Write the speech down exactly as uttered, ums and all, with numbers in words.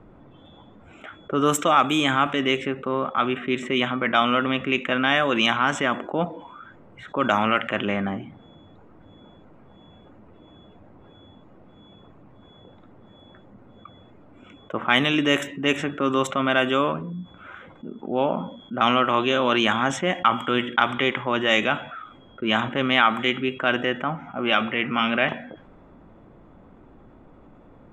तो दोस्तों अभी यहाँ पे देख सकते हो, अभी फिर से यहाँ पे डाउनलोड में क्लिक करना है और यहाँ से आपको इसको डाउनलोड कर लेना है। तो फाइनली देख देख सकते हो दोस्तों मेरा जो वो डाउनलोड हो गया और यहाँ से अपडेट अपडेट हो जाएगा। तो यहाँ पे मैं अपडेट भी कर देता हूँ, अभी अपडेट मांग रहा है।